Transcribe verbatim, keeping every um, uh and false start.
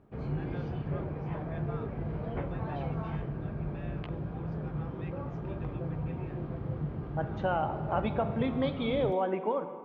अच्छा, अभी कंप्लीट नहीं किए वो वाली कोर्स?